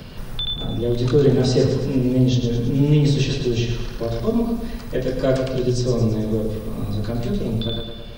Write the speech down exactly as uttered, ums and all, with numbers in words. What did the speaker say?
для аудитории на всех нынешних, ныне существующих платформах. Это как традиционный веб за компьютером, так